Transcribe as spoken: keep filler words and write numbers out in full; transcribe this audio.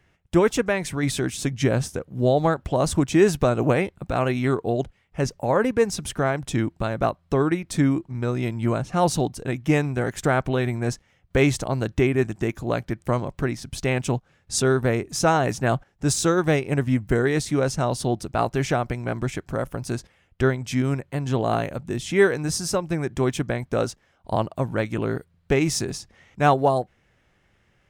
Deutsche Bank's research suggests that Walmart Plus, which is, by the way, about a year old, has already been subscribed to by about thirty-two million U S households. And again, they're extrapolating this based on the data that they collected from a pretty substantial survey size. Now, the survey interviewed various U S households about their shopping membership preferences during June and July of this year, and this is something that Deutsche Bank does on a regular basis. Now, while